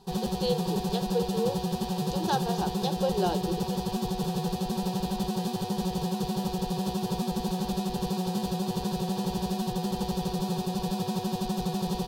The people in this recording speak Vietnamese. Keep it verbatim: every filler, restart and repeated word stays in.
Đức tin hợp nhất với Chúa. Chúng ta phải hợp nhất với lời của Đức Chúa.